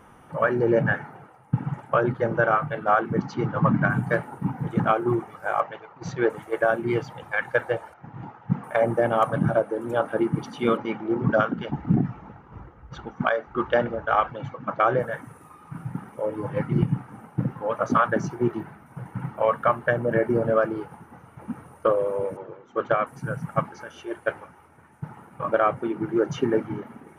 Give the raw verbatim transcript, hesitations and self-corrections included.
Oil ले लेना है। ऑयल के अंदर आपने लाल मिर्ची नमक डालकर ये आलू आपने जो पिसे हुए थे ये डाल लिए, इसमें ऐड कर दें। एंड देन आपने हरा धनिया, हरी मिर्ची और एक नींबू डाल के इसको फाइव टू टेन मिनट आपने इसको पका लेना है और ये रेडी है। बहुत आसान रेसिपी थी और कम टाइम में रेडी होने वाली है, तो सोचा आपके साथ आपके साथ शेयर कर लूँ। तो अगर आपको ये वीडियो अच्छी लगी है